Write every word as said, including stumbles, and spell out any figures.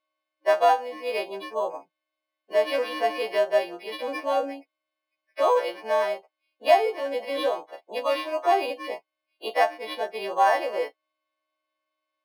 Забавный зверь, одним словом. Зачем же соседи отдают, если он славный? Кто их знает? Я видел медвежонка, небольшой рукавицы, и так смешно переваривает.